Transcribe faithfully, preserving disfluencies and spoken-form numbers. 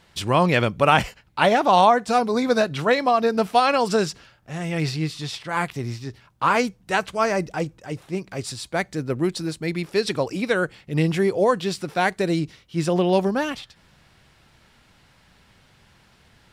It's wrong, Evan, but I, I have a hard time believing that Draymond in the finals is, eh, you know, he's, he's distracted. He's just, I, that's why I, I, I think I suspected the roots of this may be physical, either an injury or just the fact that he, he's a little overmatched.